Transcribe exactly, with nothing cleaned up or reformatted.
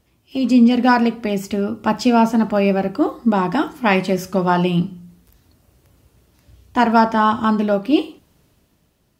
ఈ ginger garlic paste పచ్చివాసన పోయే వరకు బాగా ఫ్రై చేసుకోవాలి. తర్వాత అందులోకి